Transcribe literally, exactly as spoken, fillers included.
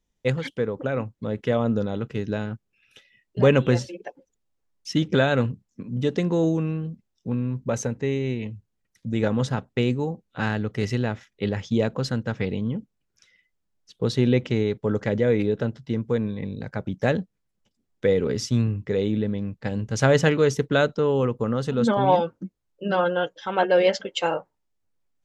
lejos, pero claro, no hay que abandonar lo que es la... La Bueno, pues tierrita. sí, claro. Yo tengo un, un bastante, digamos, apego a lo que es el, af- el ajiaco santafereño. Es posible que por lo que haya vivido tanto tiempo en, en la capital, pero es increíble, me encanta. ¿Sabes algo de este plato o lo conoces, lo has comido? No, no, no, jamás lo había escuchado.